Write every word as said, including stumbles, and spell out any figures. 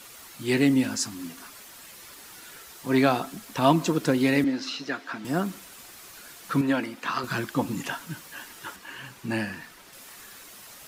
예레미야서입니다. 우리가 다음 주부터 예레미야서 시작하면 금년이 다 갈 겁니다. 네.